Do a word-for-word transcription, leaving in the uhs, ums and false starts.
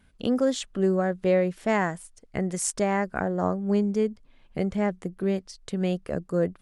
English Blue are very fast, and the Stag are long-winded and have the grit to make a good